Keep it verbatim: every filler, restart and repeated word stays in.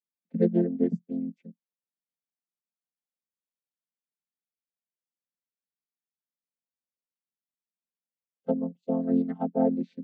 Teşekkür ederim desteğin için. Tamam, sonra yine haberleşiriz.